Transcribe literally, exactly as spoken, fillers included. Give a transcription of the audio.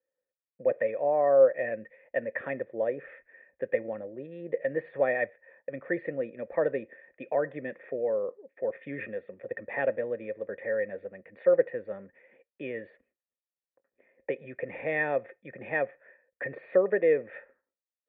what they are and and the kind of life that they want to lead. And this is why I've I've increasingly, you know, part of the the argument for for fusionism, for the compatibility of libertarianism and conservatism, is that you can have you can have conservative